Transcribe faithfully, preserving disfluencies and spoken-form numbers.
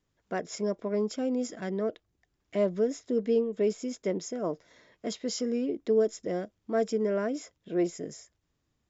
but Singaporean Chinese are not averse to being racist themselves, especially towards the marginalised races